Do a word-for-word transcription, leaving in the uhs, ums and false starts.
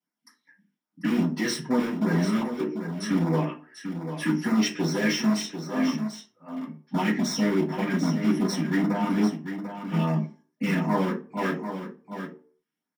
The discipline result to uh, to uh, to finish possessions. Possessions. Um, my concern with my defensive rebounding, uh, and our our our our